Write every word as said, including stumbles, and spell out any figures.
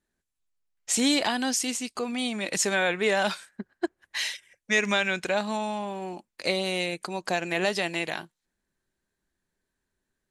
Sí, ah, no, sí, sí, comí, me- se me había olvidado. Mi hermano trajo eh, como carne a la llanera.